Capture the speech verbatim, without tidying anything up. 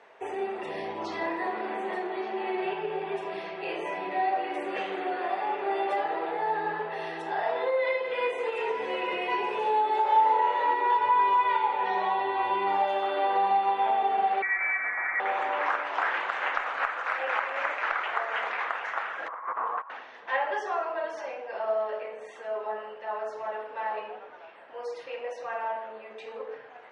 Famous one on YouTube.